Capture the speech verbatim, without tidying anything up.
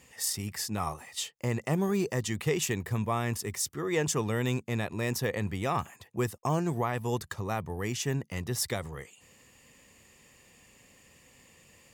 seeks knowledge. And Emory Education combines experiential learning in Atlanta and beyond with unrivaled collaboration and discovery.